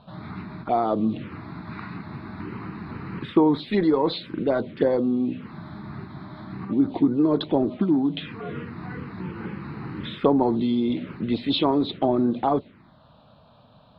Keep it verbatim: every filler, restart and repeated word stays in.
um, so serious that um, we could not conclude some of the decisions on how